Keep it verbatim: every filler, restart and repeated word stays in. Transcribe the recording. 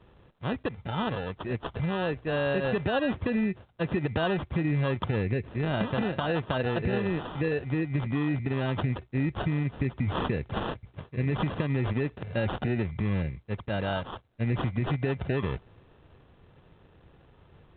I like the bottle. It's, it's kind of like uh. It's the bottle's pretty. Actually, the bottle's pretty hardcore. Like, yeah, it's a firefighter. Uh, the the the beer has been around since eighteen fifty-six, and this is from the Vic uh, Spirit of Brewing. That's badass. And this is this is their critic.